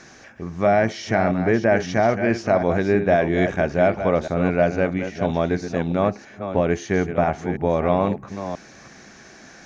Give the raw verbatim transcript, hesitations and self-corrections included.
و شنبه در شرق سواحل دریای خزر، خراسان رضوی، شمال سمنان بارش برف و باران.